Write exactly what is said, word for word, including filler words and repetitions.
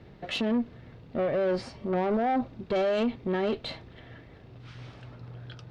There is normal, day, night.